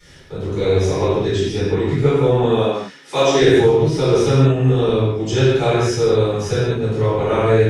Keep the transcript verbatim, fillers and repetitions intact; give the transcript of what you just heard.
pentru că s-a luat o decizie politică, vom face efortul să lăsăm un buget care să însemne pentru apărare